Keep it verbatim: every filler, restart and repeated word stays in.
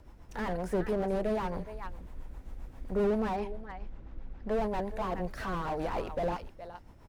อ่านหนังสือพิมพ์วันนี้ได้ยังรู้ไหมเรื่องนั้นกลายเป็นข่าวใหญ่ไปแล้ว